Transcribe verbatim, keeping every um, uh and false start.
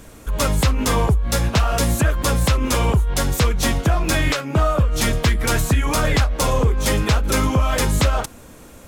Пацанов, от всех пацанов, Сочи темные ночи, ты красивая очень, отрывается.